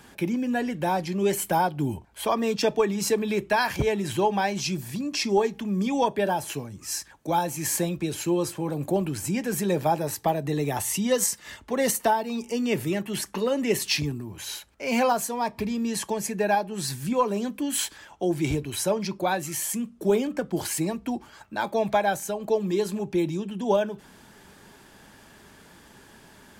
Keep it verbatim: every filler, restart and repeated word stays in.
Criminalidade no estado. Somente a Polícia Militar realizou mais de vinte e oito mil operações. Quase cem pessoas foram conduzidas e levadas para delegacias por estarem em eventos clandestinos. Em relação a crimes considerados violentos, houve redução de quase cinquenta por cento na comparação com o mesmo período do ano.